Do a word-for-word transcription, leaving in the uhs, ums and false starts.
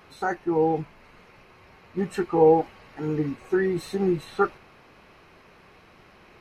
cycle, neutricle, and the three semicircular